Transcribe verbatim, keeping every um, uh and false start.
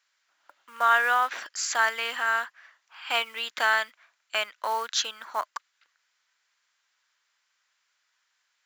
Maarof Saleha, Henry Tan, and Ow Chin Hock.